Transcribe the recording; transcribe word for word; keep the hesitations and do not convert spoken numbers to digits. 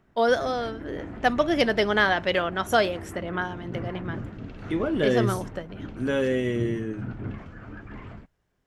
O, o- tampoco es que no tengo nada, pero no soy extremadamente carismática. Igual la Eso de, me gustaría. la de